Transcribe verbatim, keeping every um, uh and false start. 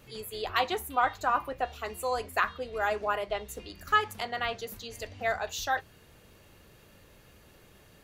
easy. I just marked off with a pencil exactly where I wanted them to be cut, and then I just used a pair of sharp